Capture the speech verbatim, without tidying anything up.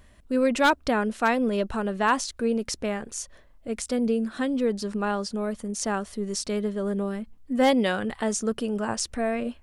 We were dropped down finally upon a vast green expanse, extending hundreds of miles north and south through the state of Illinois, then known as Looking Glass Prairie.